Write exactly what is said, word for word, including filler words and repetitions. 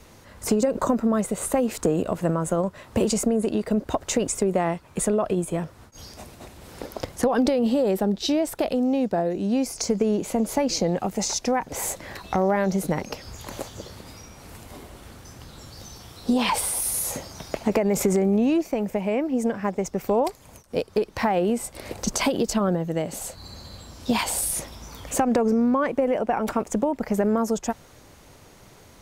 So you don't compromise the safety of the muzzle, but it just means that you can pop treats through there. It's a lot easier. So what I'm doing here is I'm just getting Nubo used to the sensation of the straps around his neck. Yes! Again, this is a new thing for him. He's not had this before. It, it pays to take your time over this. Yes! Some dogs might be a little bit uncomfortable because their muzzle's trapped.